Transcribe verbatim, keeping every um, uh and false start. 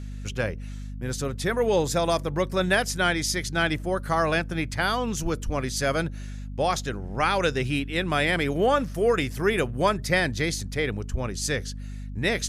Thursday. Minnesota Timberwolves held off the Brooklyn Nets ninety-six ninety-four. Karl Anthony Towns with twenty-seven. Boston routed the Heat in Miami one forty-three to one ten. Jason Tatum with twenty-six. Knicks